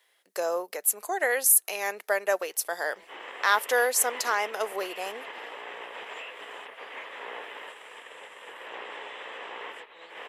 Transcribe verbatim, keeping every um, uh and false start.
go get some quarters, and Brenda waits for her. After some time of waiting,